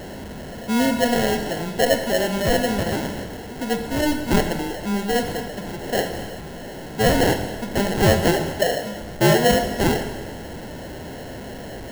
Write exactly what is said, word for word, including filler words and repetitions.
New generation dedicated their elements to the full melody and musician as the text. Whether and whether instead, whether